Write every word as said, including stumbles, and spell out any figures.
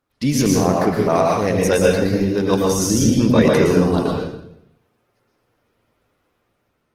Diese Marke brach er in seiner Karriere noch sieben weitere Male.